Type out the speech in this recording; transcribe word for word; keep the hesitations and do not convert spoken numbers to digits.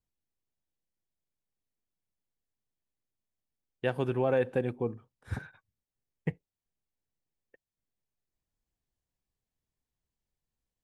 ياخد الورق التاني كله.